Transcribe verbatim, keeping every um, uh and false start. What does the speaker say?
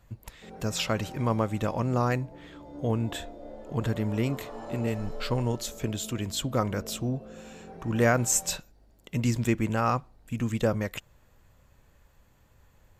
Das schalte ich immer mal wieder online und unter dem Link in den Shownotes findest du den Zugang dazu. Du lernst in diesem Webinar, wie du wieder mehr